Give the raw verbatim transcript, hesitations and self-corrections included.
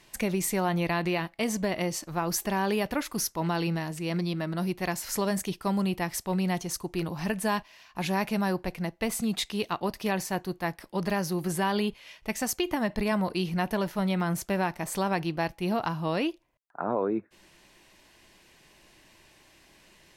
Vysielanie rádia es bé es v Austrálii a trošku spomalíme a zjemníme. Mnohí teraz v slovenských komunitách spomínate skupinu Hrdza a že aké majú pekné pesničky a odkiaľ sa tu tak odrazu vzali, tak sa spýtame priamo ich. Na telefóne mám speváka Slava Gibartyho. Ahoj. Ahoj.